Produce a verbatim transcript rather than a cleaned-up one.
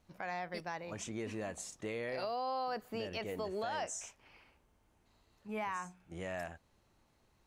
in front of everybody. When she gives you that stare. Oh, it's the it's the look. Yeah. Yeah.